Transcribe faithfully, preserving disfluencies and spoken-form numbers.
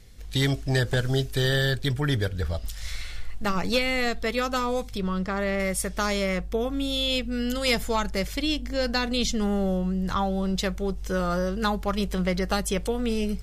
timp ne permite timpul liber, de fapt. Da, e perioada optimă în care se taie pomii, nu e foarte frig, dar nici nu au început, n-au pornit în vegetație pomii,